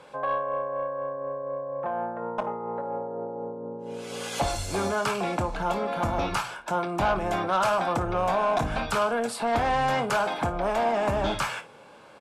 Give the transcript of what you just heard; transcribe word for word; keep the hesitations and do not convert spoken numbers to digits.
유난히도 캄캄한 밤에 나 홀로 너를 생각하네.